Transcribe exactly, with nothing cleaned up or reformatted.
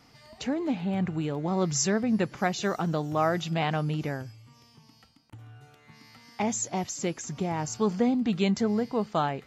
Turn the hand wheel while observing the pressure on the large manometer. S F six gas will then begin to liquefy,